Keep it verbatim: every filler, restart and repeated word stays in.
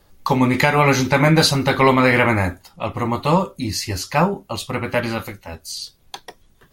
Comunicar-ho a l'Ajuntament de Santa Coloma de Gramenet, al promotor i, si escau, als propietaris afectats.